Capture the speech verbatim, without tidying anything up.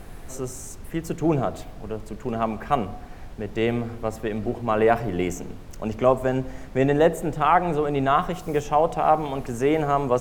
dass es viel zu tun hat oder zu tun haben kann mit dem, was wir im Buch Maleachi lesen. Und ich glaube, wenn wir in den letzten Tagen so in die Nachrichten geschaut haben und gesehen haben, was